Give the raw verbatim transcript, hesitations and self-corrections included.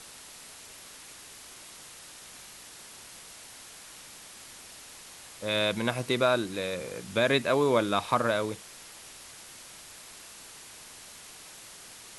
آه، من ناحية ايه بقى، ال- بارد قوي ولا حر قوي؟